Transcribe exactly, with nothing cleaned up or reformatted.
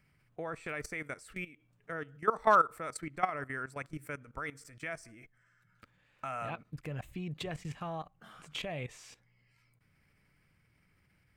Or should I save that sweet, or your heart for that sweet daughter of yours, like he fed the brains to Jesse? Um, yep, it's gonna feed Jesse's heart to Chase.